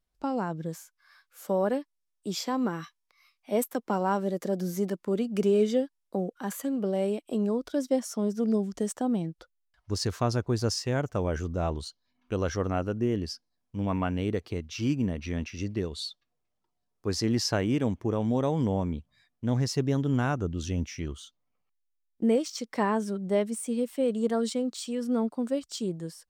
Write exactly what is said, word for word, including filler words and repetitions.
palavras, fora e chamar. Esta palavra é traduzida por igreja ou assembleia em outras versões do Novo Testamento. Você faz a coisa certa ao ajudá-los pela jornada deles, numa maneira que é digna diante de Deus. Pois eles saíram por amor ao nome, não recebendo nada dos gentios. Neste caso, deve se referir aos gentios não convertidos,